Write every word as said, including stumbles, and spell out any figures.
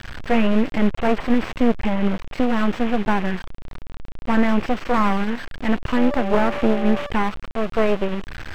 Drain and place in a stew pan with two ounces of butter, one ounce of flour, and a pint of well-seasoned stock or gravy,